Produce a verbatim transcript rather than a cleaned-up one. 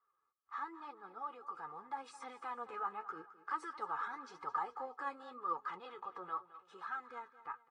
犯年の能力が問題視されたのではなく、和人が判事と外交官任務を兼ねることの批判であった。